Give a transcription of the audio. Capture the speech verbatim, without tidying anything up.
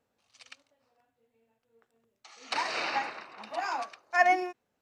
I didn't